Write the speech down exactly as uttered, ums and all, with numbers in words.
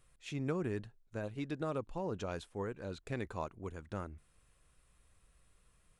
She noted that he did not apologize for it as Kennicott would have done.